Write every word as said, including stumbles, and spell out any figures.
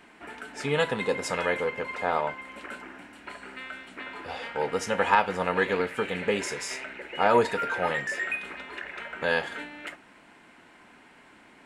So you're not going to get this on a regular paper towel. Well, this never happens on a regular freaking basis. I always get the coins. Eh.